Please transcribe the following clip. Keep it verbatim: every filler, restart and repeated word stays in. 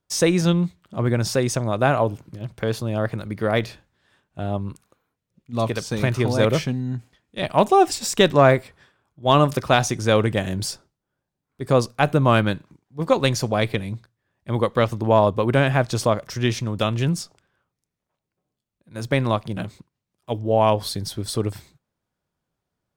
season. Are we going to see something like that? I'll, you know, personally, I reckon that'd be great. Um, love get to see plenty of Zelda. Yeah, I'd love to just get like one of the classic Zelda games, because at the moment we've got Link's Awakening and we've got Breath of the Wild, but we don't have just like traditional dungeons. And it's been like, you know, a while since we've sort of